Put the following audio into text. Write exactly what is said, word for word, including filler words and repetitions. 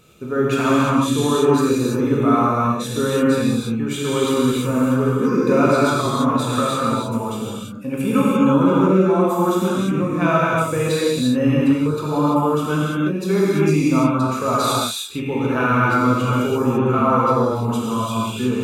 the very challenging stories that they read about and experience and hear stories from your friends, what it really does is compromise trust in law enforcement. And if you don't know anybody in law enforcement, if you don't have a face and a name to put to law enforcement, then it's very easy not to trust people that have as much authority and power as law enforcement officers do.